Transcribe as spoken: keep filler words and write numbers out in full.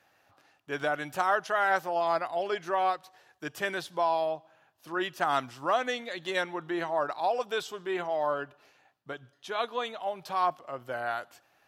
Did that entire triathlon, only dropped the tennis ball three times. Running, again, would be hard. All of this would be hard, but juggling on top of that